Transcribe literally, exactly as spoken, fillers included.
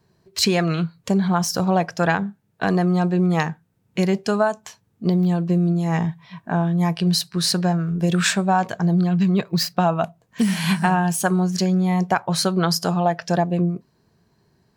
příjemný, ten hlas toho lektora. Neměl by mě iritovat, neměl by mě uh, nějakým způsobem vyrušovat a neměl by mě uspávat. uh, samozřejmě ta osobnost toho lektora by